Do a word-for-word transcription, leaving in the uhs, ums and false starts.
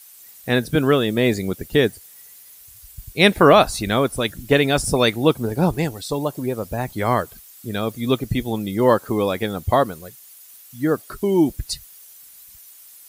And it's been really amazing with the kids. And for us, you know, it's like getting us to like look and be like, oh man, we're so lucky we have a backyard. You know, if you look at people in New York who are like in an apartment, like you're cooped.